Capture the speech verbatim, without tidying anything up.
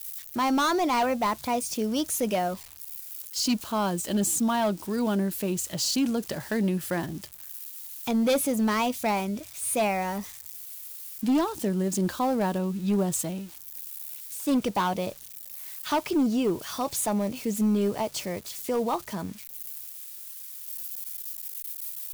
My mom and I were baptized two weeks ago. She paused and a smile grew on her face as she looked at her new friend. And this is my friend, Sarah. The author lives in Colorado, U S A. Think about it. How can you help someone who's new at church feel welcome?